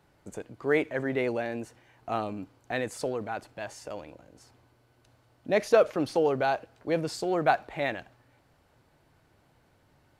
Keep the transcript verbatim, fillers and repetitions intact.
It's a great everyday lens, um, and it's SolarBat's best-selling lens. Next up from SolarBat, we have the SolarBat Pana.